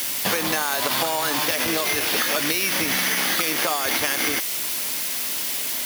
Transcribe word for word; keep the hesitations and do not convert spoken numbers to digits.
In uh, the fall and checking out this amazing chainsaw championship.